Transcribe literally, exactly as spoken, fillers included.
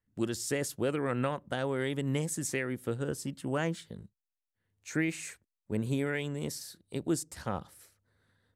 would assess whether or not they were even necessary for her situation. Trish, when hearing this, it was tough.